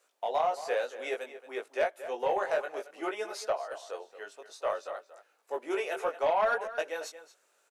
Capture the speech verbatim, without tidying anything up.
Allah says, we have, in, we have decked the lower heaven with beauty and the stars. So here's what the stars are. For beauty and for guard against